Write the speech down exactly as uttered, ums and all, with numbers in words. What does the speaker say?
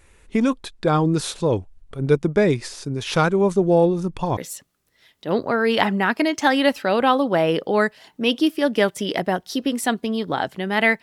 He looked down the slope and at the base in the shadow of the wall of the park. Don't worry, I'm not going to tell you to throw it all away or make you feel guilty about keeping something you love, no matter